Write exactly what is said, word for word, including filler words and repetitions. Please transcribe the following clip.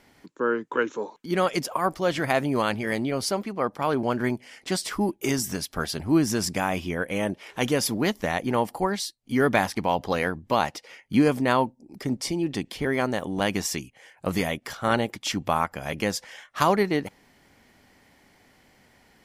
Very grateful. You know, it's our pleasure having you on here. And, you know, some people are probably wondering just who is this person? Who is this guy here? And I guess with that, you know, of course, you're a basketball player, but you have now continued to carry on that legacy of the iconic Chewbacca. I guess, how did it